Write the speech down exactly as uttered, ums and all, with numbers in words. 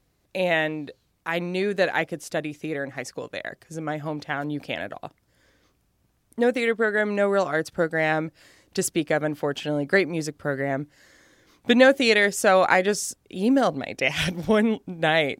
And I knew that I could study theater in high school there because in my hometown, you can't at all. No theater program, no real arts program to speak of, unfortunately. Great music program, but no theater. So I just emailed my dad one night